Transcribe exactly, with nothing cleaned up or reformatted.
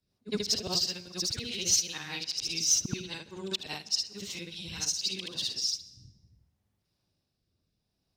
It was was previously married to Sabrina Broadbent, with whom he has two daughters.